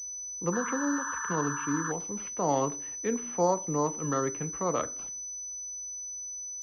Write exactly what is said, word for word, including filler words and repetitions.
The Motorola technology was installed in Ford North American products.